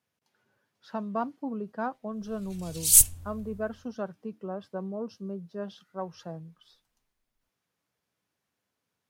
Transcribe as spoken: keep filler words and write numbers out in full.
Se'n van publicar onze números, amb diversos articles de molts metges reusencs.